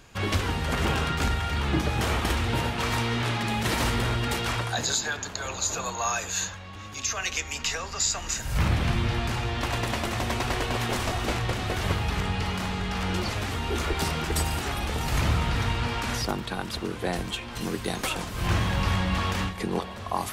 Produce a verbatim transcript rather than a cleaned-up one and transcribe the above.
I just heard the girl is still alive. You trying to get me killed or something? Sometimes revenge and redemption can look awful.